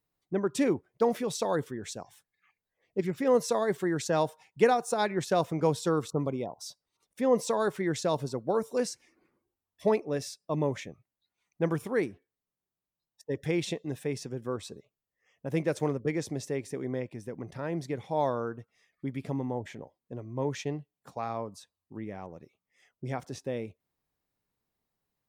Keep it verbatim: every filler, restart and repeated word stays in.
Number two, don't feel sorry for yourself. If you're feeling sorry for yourself, get outside of yourself and go serve somebody else. Feeling sorry for yourself is a worthless, pointless emotion. Number three, stay patient in the face of adversity. I think that's one of the biggest mistakes that we make, is that when times get hard, we become emotional, and emotion clouds reality. We have to stay